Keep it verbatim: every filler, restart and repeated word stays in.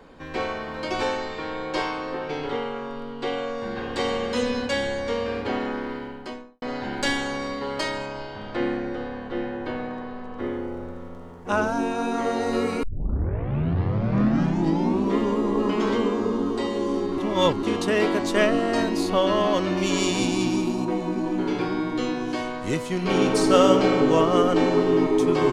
I hope you take a chance on me if you need someone to